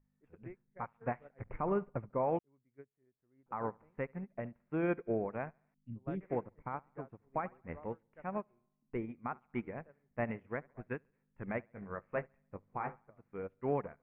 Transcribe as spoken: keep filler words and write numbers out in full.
but that the colours of gold are of second and third order, and therefore the particles of white metals cannot be much bigger than is requisite to make them reflect the white of the first order.